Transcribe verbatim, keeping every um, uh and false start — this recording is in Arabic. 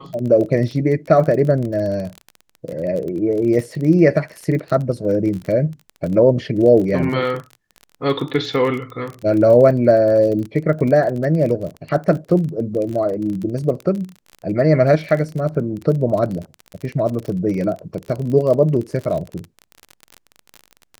وكان الجي بي اي بتاعه تقريبا آه، يا ثلاثة يا تحت ثلاثة بحبه صغيرين، فاهم؟ فاللي هو مش الواو يعني. أما اه كنت لسه هقول لك اه فاللي هو ال- الفكره كلها المانيا لغه، حتى الطب الب- المع- ال- بالنسبه للطب المانيا ملهاش حاجه اسمها في الطب معادله، مفيش معادله طبيه، لا انت بتاخد لغه برضه وتسافر على طول.